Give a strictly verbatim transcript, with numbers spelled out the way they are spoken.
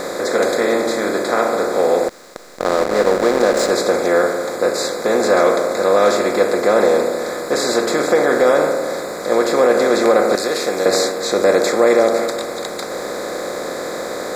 It's going to fit into the top of the pole. Uh, we have a wing nut system here that spins out that allows you to get the gun in. This is a two-finger gun, and what you want to do is you want to position this so that it's right up